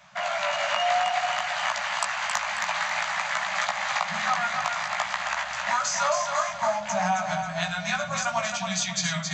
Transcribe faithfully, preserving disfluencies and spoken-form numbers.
We're so grateful to have him. And then the other person I want to introduce you to